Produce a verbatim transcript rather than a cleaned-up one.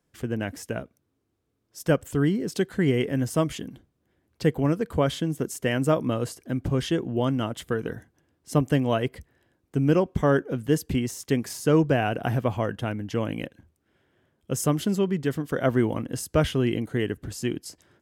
for the next step. Step three is to create an assumption. Take one of the questions that stands out most and push it one notch further. Something like, the middle part of this piece stinks so bad I have a hard time enjoying it. Assumptions will be different for everyone, especially in creative pursuits,